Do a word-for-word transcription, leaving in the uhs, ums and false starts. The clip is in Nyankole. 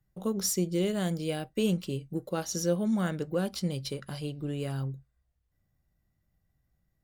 Omuguha gusigire erangi ya pinki gukwasizeho omwambi gwa kinekye ahaiguru yagwo.